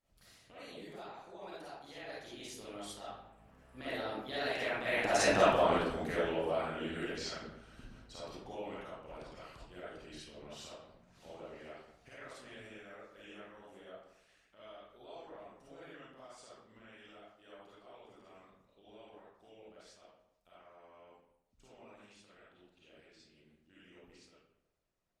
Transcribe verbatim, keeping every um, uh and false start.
Meillä on jälleen kerran perjantaisen tapaan, nyt kun kello on vähän yli yhdeksän. Saatu kolme kappaletta jälki-istunnossa olevia herrasmiehiä ja rouvia. Laura on puhelimen päässä meillä ja aloitetaan Laura Kolbesta, suomalainen historian tutkija Helsingin yliopistosta.